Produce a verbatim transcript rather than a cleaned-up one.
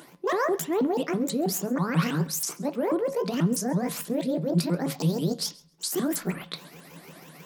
Not when the enters the morehouse, but rode with the damsel of thirty winter of age, southward.